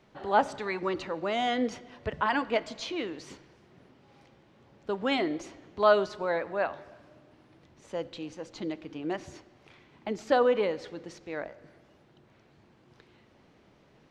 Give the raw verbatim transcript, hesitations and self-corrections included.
blustery winter wind, but I don't get to choose. The wind blows where it will, said Jesus to Nicodemus, and so it is with the Spirit.